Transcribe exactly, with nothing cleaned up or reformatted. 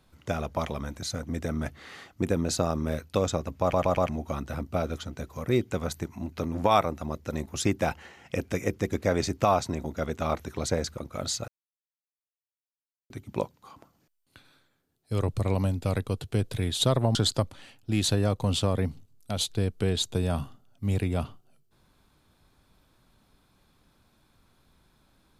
täällä parlamentissa, että miten me, miten me saamme toisaalta par mukaan tähän päätöksentekoon riittävästi, mutta vaarantamatta niin kuin sitä, että etteikö kävisi taas niin kuin kävi tämä artikla seitsemän kanssa. Jotenkin blokkaamaan. Europarlamentaarikot Petri Sarvamisesta, Liisa Jaakonsaari S D P:stä ja Mirja